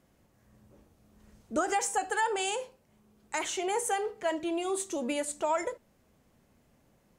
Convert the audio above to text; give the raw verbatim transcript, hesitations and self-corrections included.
दो हज़ार सत्रह में एशिनेशन कंटिन्यूज टू बी इंस्टॉल्ड।